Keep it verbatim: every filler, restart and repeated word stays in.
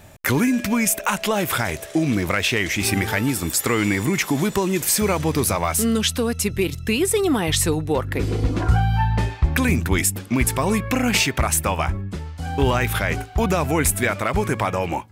Clean Twist от Lifehide. Умный вращающийся механизм, встроенный в ручку, выполнит всю работу за вас. Ну что, теперь ты занимаешься уборкой? Clean Twist. Мыть полы проще простого. Lifehide. Удовольствие от работы по дому.